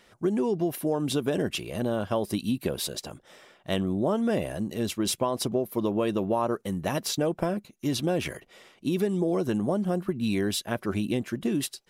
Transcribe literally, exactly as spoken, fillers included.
renewable forms of energy, and a healthy ecosystem. And one man is responsible for the way the water in that snowpack is measured, even more than one hundred years after he introduced